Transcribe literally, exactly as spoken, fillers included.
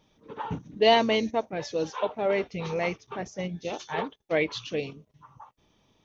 Their main purpose was operating light passenger and freight trains.